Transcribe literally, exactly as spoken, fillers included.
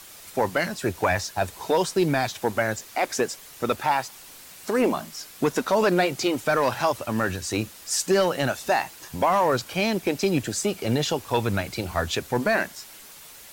forbearance requests have closely matched forbearance exits for the past three months. With the COVID nineteen federal health emergency still in effect, borrowers can continue to seek initial COVID nineteen hardship forbearance.